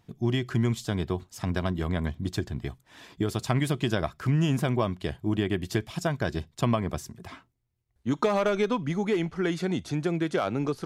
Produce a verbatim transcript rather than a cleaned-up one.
우리 금융시장에도 상당한 영향을 미칠 텐데요. 이어서 장규석 기자가 금리 인상과 함께 우리에게 미칠 파장까지 전망해봤습니다. 유가 하락에도 미국의 인플레이션이 진정되지 않은 것으로